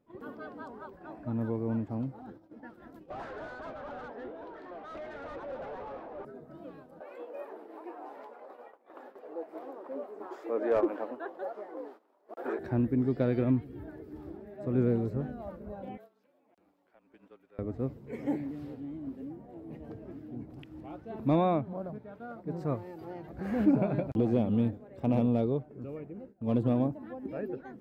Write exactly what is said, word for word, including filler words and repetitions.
खाना पकाउने ठाउँ खानपिनको कार्यक्रम चलिरहेको छ खानपिन चलिरहेको छ मामा के छ ल चाहिँ हामी खाना खान लाग्यो गणेश मामा